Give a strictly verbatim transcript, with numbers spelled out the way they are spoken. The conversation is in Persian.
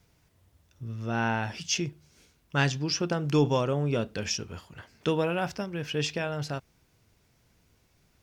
و هیچی، مجبور شدم دوباره اون یادداشت رو بخونم. دوباره رفتم رفرش کردم صفحه